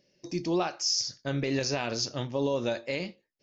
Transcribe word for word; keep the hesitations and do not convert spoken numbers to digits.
Els titulats en Belles Arts amb valor de E.